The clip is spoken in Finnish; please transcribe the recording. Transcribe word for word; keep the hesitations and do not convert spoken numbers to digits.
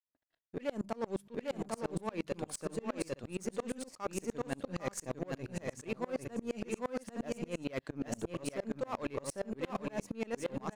Ylen taloustutkimuksessa voitetut viisitoista vuotiaista rihoista miehistä neljäkymmentä prosenttia oli Ylen yleismielessä